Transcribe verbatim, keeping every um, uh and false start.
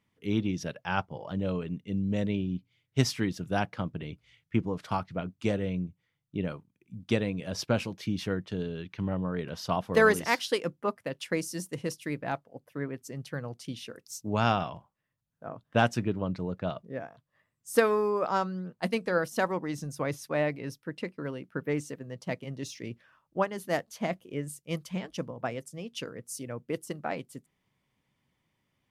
eighties at Apple. I know in, in many histories of that company, people have talked about getting, you know, getting a special T-shirt to commemorate a software There release. Is actually a book that traces the history of Apple through its internal T-shirts. Wow. So that's a good one to look up. Yeah. So um, I think there are several reasons why swag is particularly pervasive in the tech industry. One is that tech is intangible by its nature. It's, you know, bits and bytes. It's